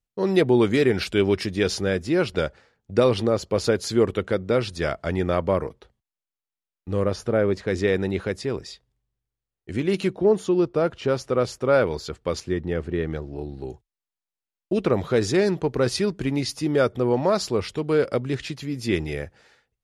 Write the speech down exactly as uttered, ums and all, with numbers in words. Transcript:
Он не был уверен, что его чудесная одежда должна спасать сверток от дождя, а не наоборот. Но расстраивать хозяина не хотелось. Великий консул и так часто расстраивался в последнее время, Лулу. Утром хозяин попросил принести мятного масла, чтобы облегчить видение,